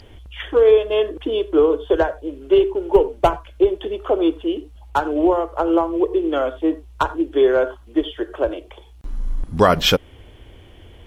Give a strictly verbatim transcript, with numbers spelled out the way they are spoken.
training people so that they could go back into the community and work along with the nurses at the various district clinics. Bradshaw.